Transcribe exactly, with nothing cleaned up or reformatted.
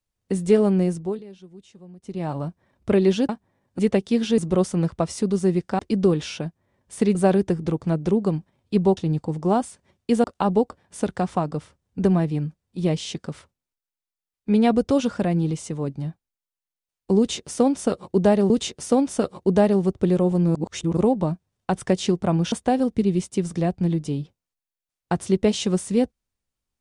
сделанный из более живучего материала, пролежит где таких же сбросанных повсюду за века и дольше, среди зарытых друг над другом и бокленнику в глаз, и за обок саркофагов, домовин, ящиков. Меня бы тоже хоронили сегодня. Луч солнца ударил, луч солнца ударил в отполированную гущу гроба, отскочил промыш, оставил перевести взгляд на людей. От слепящего света